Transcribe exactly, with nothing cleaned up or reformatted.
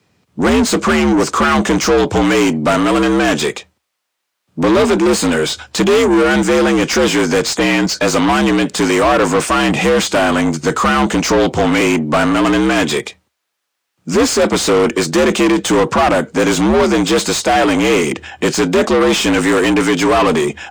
Reign Supreme with Crown Control Pomade by Melanin Magic. Beloved listeners, today we're unveiling a treasure that stands as a monument to the art of refined hairstyling, the Crown Control Pomade by Melanin Magic. This episode is dedicated to a product that is more than just a styling aid. It's a declaration of your individuality,